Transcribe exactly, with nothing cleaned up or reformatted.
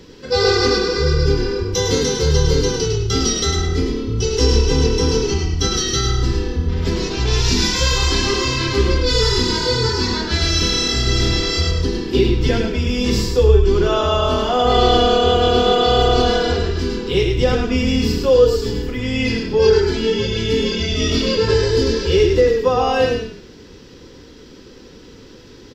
E ti han visto llorar, que te han visto sufrir por mí, que te falta